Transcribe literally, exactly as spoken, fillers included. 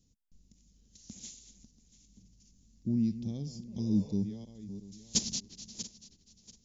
Унитаз Aldo.